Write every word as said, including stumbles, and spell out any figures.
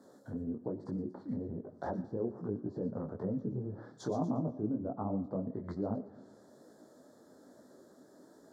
uh, likes to make uh, himself the, the centre of attention. So I'm, I'm assuming that Alan's done exactly